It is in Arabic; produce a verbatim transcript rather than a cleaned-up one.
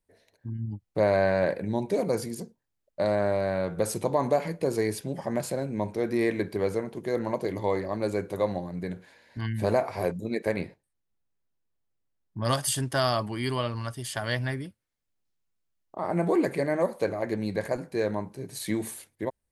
مم. فالمنطقة لذيذة. آه بس طبعا بقى حتة زي سموحة مثلا، المنطقة دي هي اللي بتبقى زي ما تقول كده المناطق اللي هي عاملة زي التجمع عندنا. مم. فلا الدنيا تانية. ما روحتش انت ابو قير ولا المناطق الشعبيه هناك دي؟ آه انا بقول لك يعني انا رحت العجمي، دخلت منطقة السيوف، في